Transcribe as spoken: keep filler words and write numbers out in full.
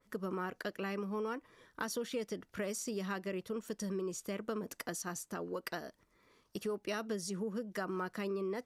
በማርቀቅ ላይ መሆኗን አሶሺየትድ ፕሬስ የሀገሪቱን ፍትህ ሚኒስቴር በመጥቀስ አስታወቀ። ኢትዮጵያ በዚሁ ህግ አማካኝነት